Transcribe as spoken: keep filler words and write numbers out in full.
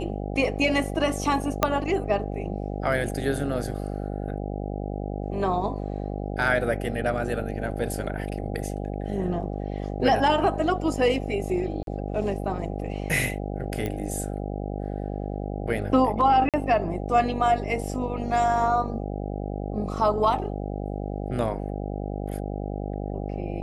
tienes tres chances para arriesgarte. A ver, el tuyo es un oso. No. Ah, verdad, ¿quién era más grande que una persona? Ah, qué imbécil. No. Bueno. La, la verdad te lo puse difícil, honestamente. Ok, listo. Bueno. Tú, okay. Voy a arriesgarme. ¿Tu animal es una un jaguar? No.